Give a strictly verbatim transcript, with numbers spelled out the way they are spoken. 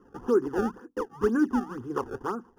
Entschuldigung, benötigen Sie noch etwas?